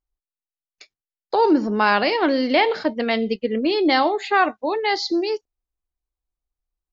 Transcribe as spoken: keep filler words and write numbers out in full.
Tom d Mary llan xeddmen deg lmina ucarbun asmi d